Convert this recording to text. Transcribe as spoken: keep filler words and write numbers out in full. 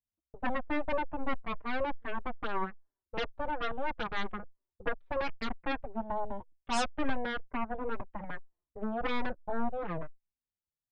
ജനസേവനത്തിന്റെ പ്രധാന സ്രോതസ്സായ മറ്റൊരു വലിയ തടാകം ദക്ഷിണ ആർക്കോട്ട് ജില്ലയിലെ കയറ്റുമണ്ണാർ കോവിലിനടുത്തുള്ള വീരാണം ഏരിയാണ്.